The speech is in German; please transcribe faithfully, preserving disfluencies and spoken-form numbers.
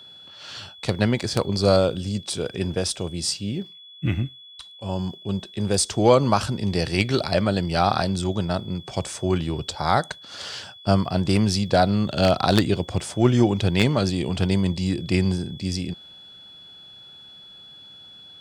Capnamic ist ja unser Lead-Investor V C. Mhm. Um, und Investoren machen in der Regel einmal im Jahr einen sogenannten Portfoliotag, ähm, an dem sie dann äh, alle ihre Portfolio-Unternehmen, also die Unternehmen, in die, denen, die sie